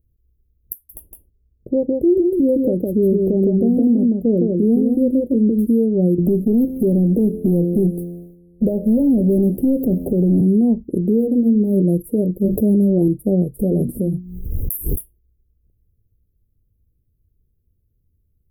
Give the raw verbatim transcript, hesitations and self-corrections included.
Kwot kic tye ka cwer kun dano mapol gin gito piny tye wa i digri pyera adek wiye abic dok yamo bene tye ka kolo manok i diro me mail acel keken i wang cawa acel acel.